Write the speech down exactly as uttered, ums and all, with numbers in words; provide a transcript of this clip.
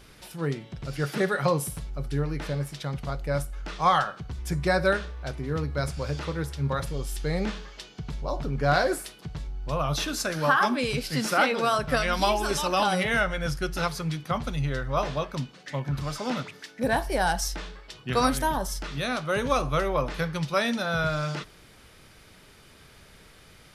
three of your favorite hosts of the EuroLeague Fantasy Challenge podcast are together at the EuroLeague Basketball headquarters in Barcelona, Spain. Welcome, guys. Well, I should say welcome. Javi should exactly. say welcome. I mean, I'm always alone here. I mean, it's good to have some good company here. Well, welcome. Welcome to Barcelona. Gracias. Yeah, ¿Cómo estás? Yeah, very well, very well. Can't complain. Uh,